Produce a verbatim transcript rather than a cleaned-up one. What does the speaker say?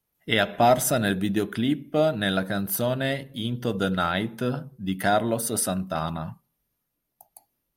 È apparsa nel videoclip nella canzone "Into the Night" di Carlos Santana.